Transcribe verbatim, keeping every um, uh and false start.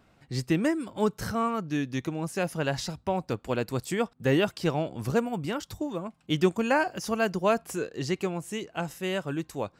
J'étais même en train de, de commencer à faire la charpente pour la toiture, d'ailleurs qui rend vraiment bien je trouve. Hein. Et donc là, sur la droite, j'ai commencé à faire le toit.